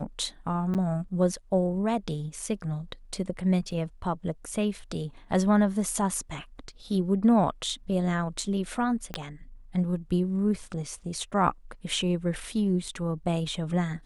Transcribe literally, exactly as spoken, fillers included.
Armand was already signalled to the Committee of Public Safety as one of the suspect. He would not be allowed to leave France again and would be ruthlessly struck if she refused to obey Chauvelin.